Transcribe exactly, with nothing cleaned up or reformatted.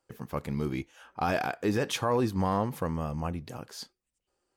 different fucking movie. I, I is that Charlie's mom from uh, Mighty Ducks?